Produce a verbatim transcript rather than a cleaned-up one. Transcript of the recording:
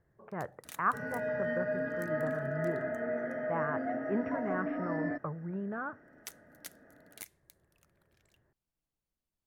look at aspects of the history that are new, that international arena